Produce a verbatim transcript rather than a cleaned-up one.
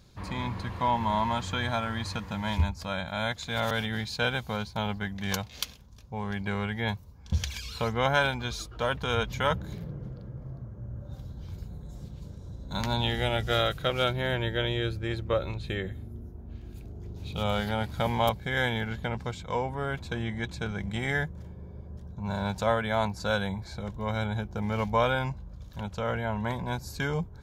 Tacoma. I'm going to show you how to reset the maintenance light. I actually already reset it, but it's not a big deal. We'll redo it again. So go ahead and just start the truck. And then you're going to come down here and you're going to use these buttons here. So you're going to come up here and you're just going to push over till you get to the gear. And then it's already on setting. So go ahead and hit the middle button. And it's already on maintenance too.